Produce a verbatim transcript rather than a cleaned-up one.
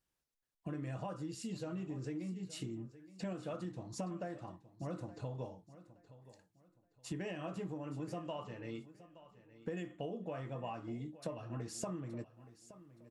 我哋咪開始思想呢段聖經之前，請我再一次同心低頭，我哋同禱告。慈悲人我天父，我哋滿心多謝你，俾你寶貴嘅話語作為我哋生命嘅